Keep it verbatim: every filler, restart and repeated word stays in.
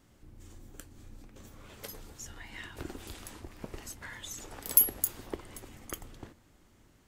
So I have this purse.